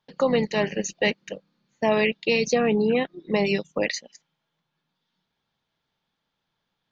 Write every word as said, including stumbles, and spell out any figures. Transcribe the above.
Ella comentó al respecto: "Saber que ella venía me dio fuerzas.